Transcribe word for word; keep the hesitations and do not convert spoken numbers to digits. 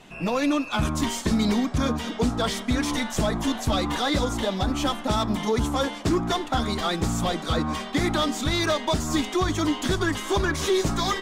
neunundachtzigste Minute und das Spiel steht zwei zu zwei. Drei aus der Mannschaft haben Durchfall. Nun kommt Harry, eins, zwei, drei. Geht ans Leder, boxt sich durch und dribbelt, fummelt, schießt und...